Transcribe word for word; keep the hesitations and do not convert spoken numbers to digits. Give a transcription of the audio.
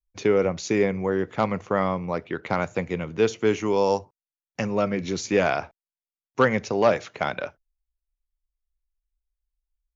to it. I'm seeing where you're coming from. Like you're kind of thinking of this visual, and let me just, yeah, bring it to life, kind of.